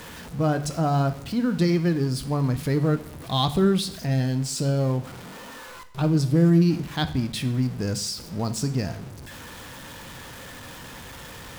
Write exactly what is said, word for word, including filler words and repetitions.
But uh, Peter David is one of my favorite authors, and so I was very happy to read this once again.